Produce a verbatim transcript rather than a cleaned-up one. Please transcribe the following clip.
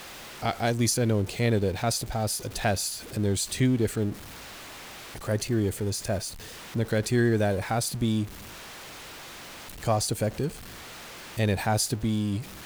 I, at least I know in Canada, it has to pass a test, and there's two different criteria for this test. And the criteria that it has to be cost effective, and it has to be